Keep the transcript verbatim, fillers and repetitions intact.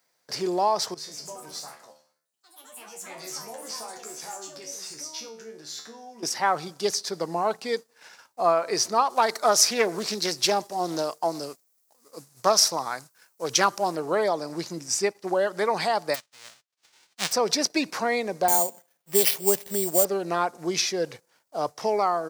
What he lost was his motorcycle. And his motorcycle is how he gets his children to school, is how he gets to the market. Uh, it's not like us here. We can just jump on the on the bus line or jump on the rail and we can zip to wherever. They don't have that. And so just be praying about this with me, whether or not we should uh, pull our